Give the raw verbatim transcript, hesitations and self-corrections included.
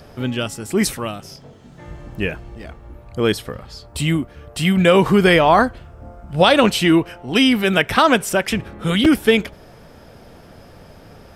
of Injustice, at least for us. Yeah. Yeah. At least for us. Do you do you know who they are? Why don't you leave in the comments section who you think